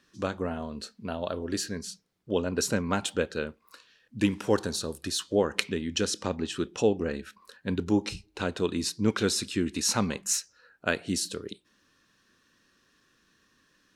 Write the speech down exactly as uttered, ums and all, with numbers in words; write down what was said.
background, now our listeners will understand much better the importance of this work that you just published with Palgrave. And the book title is Nuclear Security Summits, a History.